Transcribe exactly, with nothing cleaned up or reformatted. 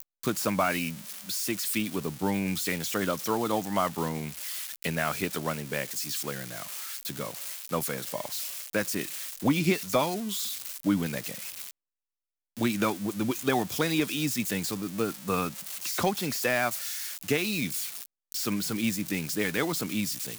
put somebody six feet with a broom standing straight up, throw it over my broom, and now hit the running back as he's flaring out to go. No fastballs. That's it. We hit those, we win that game. We, the, the, there were plenty of easy things. So the, the, the coaching staff gave some some easy things there. There were some easy things.